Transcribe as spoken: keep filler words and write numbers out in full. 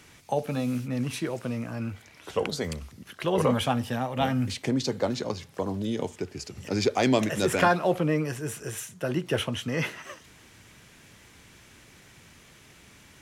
Opening, nee, nicht Ski-Opening, ein... Closing. Closing oder? Wahrscheinlich, ja. Oder ein ich kenne mich da gar nicht aus, ich war noch nie auf der Piste. Also ich einmal mit einer Band. Es ist kein Opening, es ist, es, da liegt ja schon Schnee.